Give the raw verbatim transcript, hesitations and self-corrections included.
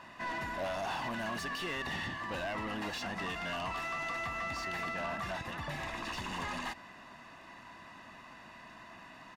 uh, when I was a kid, but I really wish I did now. See what we got? Nothing. Just keep moving.